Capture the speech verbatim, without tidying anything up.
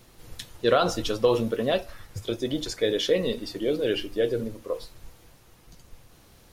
Иран сейчас должен принять стратегическое решение и серьезно решить ядерный вопрос.